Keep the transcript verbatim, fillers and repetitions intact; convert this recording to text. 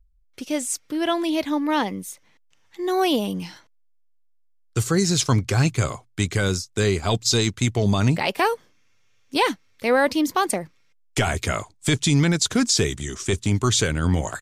because we would only hit home runs. Annoying. The phrase is from Geico because they help save people money. Geico? Yeah, they were our team sponsor. Geico. fifteen minutes could save you fifteen percent or more.